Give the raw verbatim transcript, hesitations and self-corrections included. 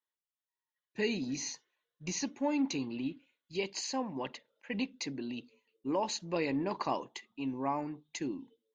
Pace, disappointingly yet somewhat predictably, lost by a knockout in round two.